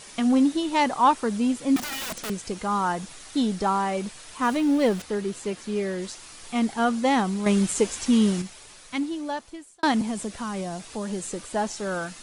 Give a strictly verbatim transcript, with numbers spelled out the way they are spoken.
And when he had offered these entities to God, he died, having lived thirty-six years, and of them reigned sixteen. And he left his son Hezekiah for his successor.